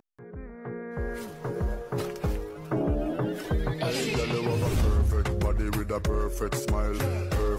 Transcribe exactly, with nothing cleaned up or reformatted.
Hey, girl, you have a perfect body with a perfect smile.